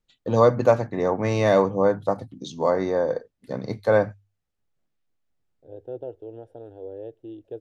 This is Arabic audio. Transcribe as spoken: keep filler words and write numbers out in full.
الهوايات بتاعتك اليومية أو الهوايات بتاعتك الأسبوعية، يعني إيه الكلام؟ آه، تقدر تقول مثلا هواياتي